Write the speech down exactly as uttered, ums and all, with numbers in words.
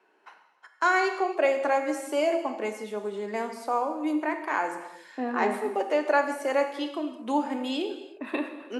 Aí comprei o travesseiro, comprei esse jogo de lençol, vim pra casa. Uhum. Aí fui, botei o travesseiro aqui, dormi